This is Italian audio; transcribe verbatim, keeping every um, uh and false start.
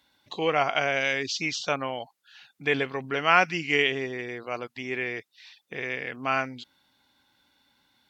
ancora eh, esistano delle problematiche, eh, vale a dire eh, mangi